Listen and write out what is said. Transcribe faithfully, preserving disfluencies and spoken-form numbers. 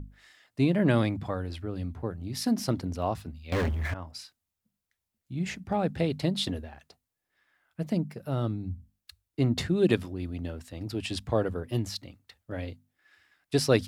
The inner knowing part is really important. You sense something's off in the air in your house. You should probably pay attention to that. I think um, intuitively we know things, which is part of our instinct, right? Just like